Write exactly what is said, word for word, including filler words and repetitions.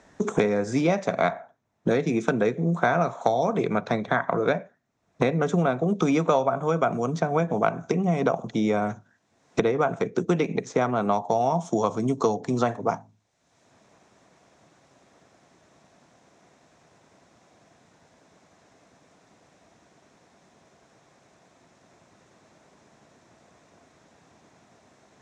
sức khỏe giê ét chẳng hạn. Đấy thì cái phần đấy cũng khá là khó để mà thành thạo được đấy. Thế nói chung là cũng tùy yêu cầu bạn thôi, bạn muốn trang web của bạn tĩnh hay động thì uh, cái đấy bạn phải tự quyết định để xem là nó có phù hợp với nhu cầu kinh doanh của bạn.